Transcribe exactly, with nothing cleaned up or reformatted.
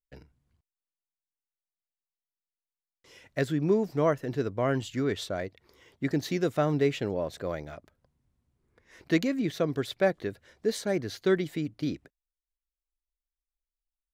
As we move north into the Barnes Jewish site, you can see the foundation walls going up. To give you some perspective, this site is thirty feet deep.